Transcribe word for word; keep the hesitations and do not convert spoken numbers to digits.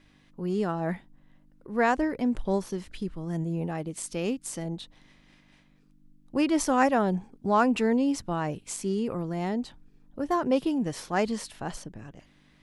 We are rather impulsive people in the United States, and we decide on long journeys by sea or land without making the slightest fuss about it.